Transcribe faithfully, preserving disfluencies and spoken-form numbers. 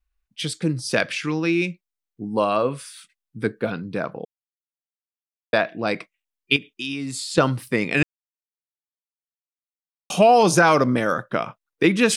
just conceptually love the Gun Devil. That, like, it is something. And it calls out America. They just